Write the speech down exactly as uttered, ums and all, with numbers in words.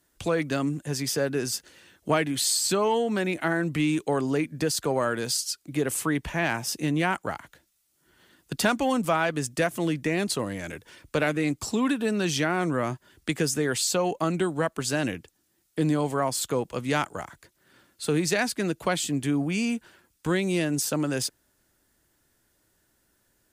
plagued him, as he said, is why do so many R and B or late disco artists get a free pass in yacht rock? The tempo and vibe is definitely dance-oriented, but are they included in the genre because they are so underrepresented in the overall scope of yacht rock? So he's asking the question, do we bring in some of this